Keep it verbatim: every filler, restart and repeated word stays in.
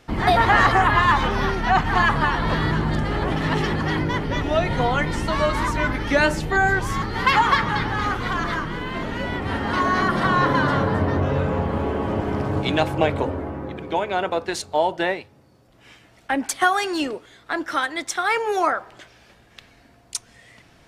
Oh my god, aren't you supposed to serve the guests first? Enough, Michael. You've been going on about this all day. I'm telling you, I'm caught in a time warp.